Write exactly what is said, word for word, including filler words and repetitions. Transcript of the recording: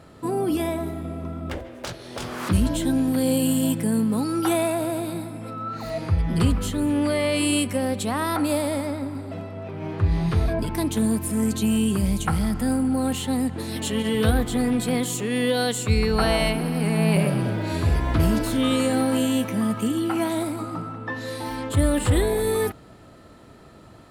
你成为一个梦魇，你成为一个假面，你看着自己也觉得陌生，时而真切，时而虚伪。你只有一个敌人，就是